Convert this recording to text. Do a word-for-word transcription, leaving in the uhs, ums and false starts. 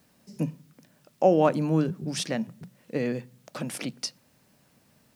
over imod Rusland øh, konflikt.